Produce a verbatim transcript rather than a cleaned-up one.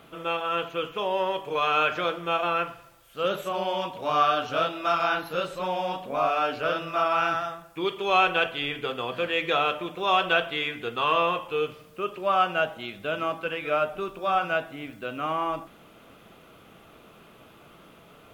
Marins, ce sont trois jeunes marins. Ce sont trois jeunes marins, ce sont trois jeunes marins. Tous trois natifs de Nantes, les gars, tous trois natifs de Nantes. Tous trois natifs de Nantes, les gars, tous trois natifs de Nantes.